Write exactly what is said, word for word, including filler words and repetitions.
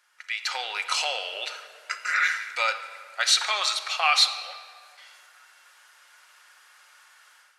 be totally cold, but I suppose it's possible.